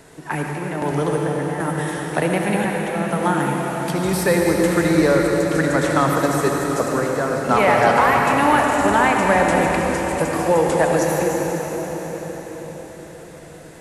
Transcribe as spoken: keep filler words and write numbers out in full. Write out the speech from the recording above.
I do know a little bit better now, but I never knew how to draw the line. Can you say with pretty, uh, pretty much confidence that a breakdown is not yeah, what happened? Yeah, you know what? When I read like the quote that was